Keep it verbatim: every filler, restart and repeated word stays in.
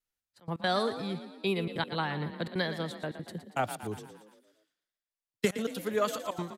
som har været i en af migrantlejrene, og den er altså også færdig til. Absolut. Det handler selvfølgelig også om